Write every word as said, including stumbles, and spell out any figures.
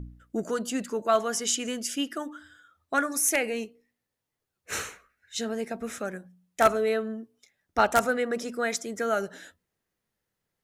o conteúdo com o qual vocês se identificam ou não me seguem. Já mandei cá para fora. Estava mesmo... Pá, estava mesmo aqui com esta entalada.